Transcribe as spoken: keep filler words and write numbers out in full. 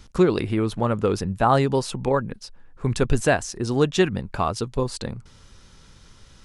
Clearly, he was one of those invaluable subordinates whom to possess is a legitimate cause of boasting.